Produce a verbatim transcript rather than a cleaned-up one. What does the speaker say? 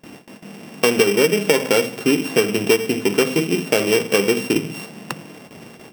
On the weather forecast, tweets have been getting progressively funnier ever since.